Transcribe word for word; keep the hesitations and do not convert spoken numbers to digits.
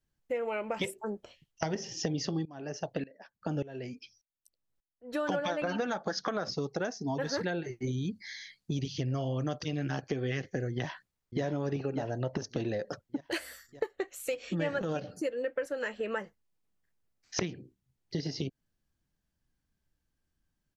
Se demoran Que, bastante. ¿sabes? Se me hizo muy mala esa pelea cuando la leí. Yo no la leí. Comparándola pues con las otras, no, yo sí Ajá. la leí y dije, no, no tiene nada que ver, pero ya, ya no digo nada, no te spoileo. Ya, ya, Sí, y además que mejor. pusieron el personaje mal. Sí, sí, sí, sí.